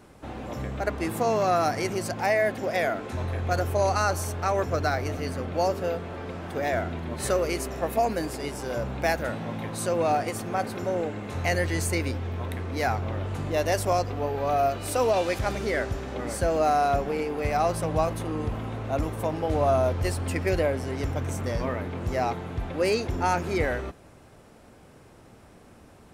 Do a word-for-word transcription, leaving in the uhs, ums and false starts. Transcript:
Okay. But before uh, it is air to air. Okay. But for us, our product it is water to air. Okay. So its performance is uh, better. Okay. So uh, it's much more energy saving. Okay. Yeah. All right. Yeah, that's what. Uh, so uh, we come here. All right. So uh, we we also want to uh, look for more uh, distributors in Pakistan. All right. Yeah. We are here